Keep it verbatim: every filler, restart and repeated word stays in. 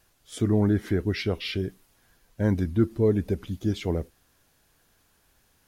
Selon l'effet recherché, un des deux pôles est appliqué sur la peau.